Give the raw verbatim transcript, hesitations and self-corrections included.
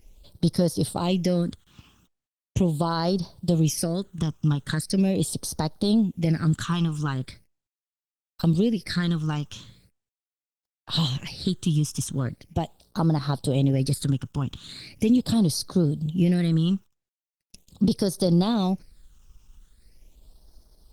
Because if I don't provide the result that my customer is expecting, then I'm kind of like, I'm really kind of like, oh, I hate to use this word, but I'm going to have to anyway, just to make a point. Then you're kind of screwed. You know what I mean? Because then now